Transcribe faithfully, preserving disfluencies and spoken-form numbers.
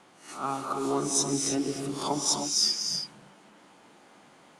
are once intended for concerts.